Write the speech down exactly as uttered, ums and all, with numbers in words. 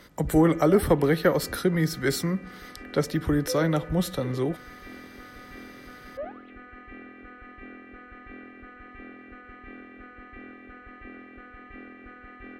Obwohl alle Verbrecher aus Krimis wissen, dass die Polizei nach Mustern sucht.